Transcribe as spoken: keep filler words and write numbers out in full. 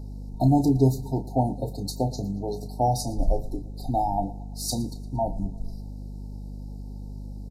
Another difficult point of construction was the crossing of the canal Saint Martin.